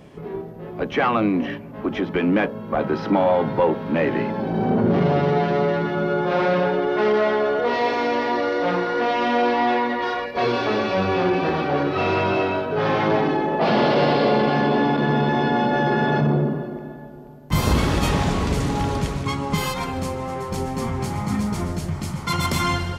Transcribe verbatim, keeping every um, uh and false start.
A challenge which has been met by the small boat navy.